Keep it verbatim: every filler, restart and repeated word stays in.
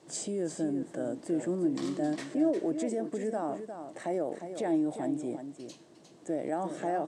七月份的最终的名单，因为我之前不知道还有这样一个环节，对，然后还要